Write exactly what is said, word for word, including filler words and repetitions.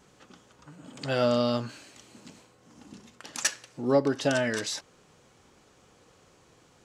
Uh, rubber tires.